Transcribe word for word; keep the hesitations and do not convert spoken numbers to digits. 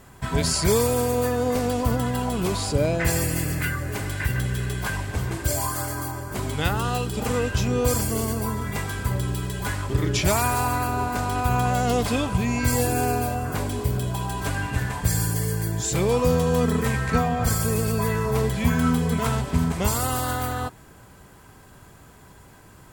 Nessuno sei un altro giorno bruciato via, solo il ricordo di una mano.